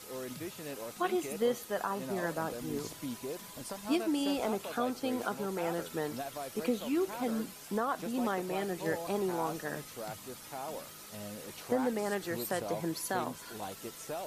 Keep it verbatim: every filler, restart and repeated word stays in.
or envision it or what think is this it, that I you hear know, about you? Speak it, Give me an accounting of your management, because you cannot be my manager any longer. Then the manager said to himself,